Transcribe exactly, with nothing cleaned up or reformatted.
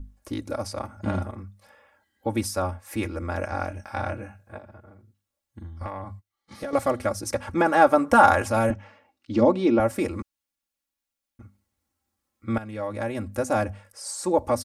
tidlösa. Mm. Um, och vissa filmer är, är uh, mm. ja, i alla fall klassiska. Men även där, så här, jag gillar film. Men jag är inte så här så pass